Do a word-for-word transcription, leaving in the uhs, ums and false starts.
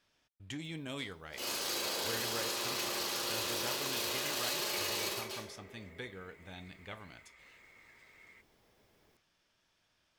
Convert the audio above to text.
Do you know your rights? Where do rights come from? Does the government give you rights, or do they come from something bigger than government?